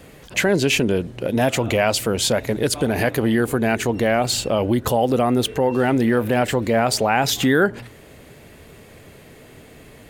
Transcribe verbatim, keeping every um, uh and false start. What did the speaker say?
Transition to natural gas for a second. It's been a heck of a year for natural gas. Uh, we called it on this program the year of natural gas last year.